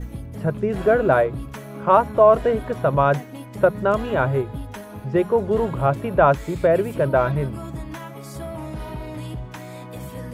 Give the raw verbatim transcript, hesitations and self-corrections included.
छत्तीसगढ़ लाइ ख़ासि तौर ते हिकु समाज सतनामी आहे जेको गुरु घासीदास जी पैरवी कंदा आहिनि।